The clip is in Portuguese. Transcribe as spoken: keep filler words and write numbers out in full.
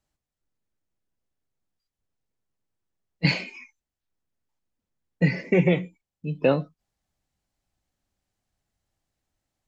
Então,